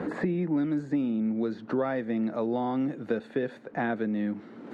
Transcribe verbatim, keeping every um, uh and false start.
C limousine was driving along the Fifth Avenue.